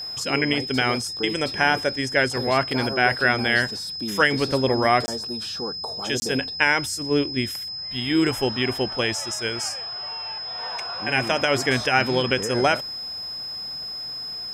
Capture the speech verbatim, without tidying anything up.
underneath the mountains. Even the path that these guys are walking in the background there, framed with the little rocks. Just an absolutely beautiful, beautiful place this is. And I thought that was going to dive a little bit to the left.